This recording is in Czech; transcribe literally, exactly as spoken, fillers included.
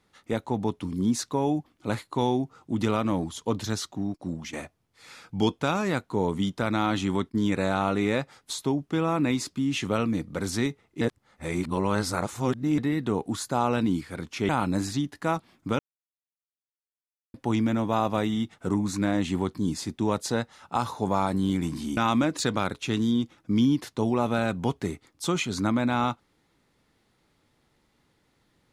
jako botu nízkou, lehkou, udělanou z odřezků kůže. Bota jako vítaná životní reálie vstoupila nejspíš velmi brzy i do ustálených rčení a nezřídka velmi pojmenovávají různé životní situace a chování lidí. Známe třeba rčení mít toulavé boty, což znamená